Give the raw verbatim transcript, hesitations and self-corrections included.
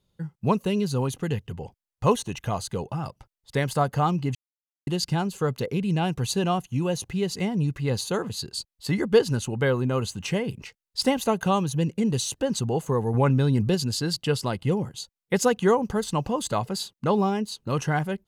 one thing is always predictable. Postage costs go up. Stamps dot com gives you discounts for up to eighty-nine percent off U S P S and U P S services, so your business will barely notice the change. Stamps dot com has been indispensable for over one million businesses just like yours. It's like your own personal post office. No lines, no traffic,